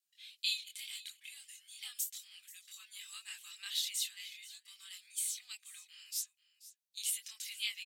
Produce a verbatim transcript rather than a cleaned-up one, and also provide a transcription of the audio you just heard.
Et il était la doublure de Neil Armstrong, le premier homme à avoir marché sur la Lune pendant la mission Apollo onze. Il s'est entraîné avec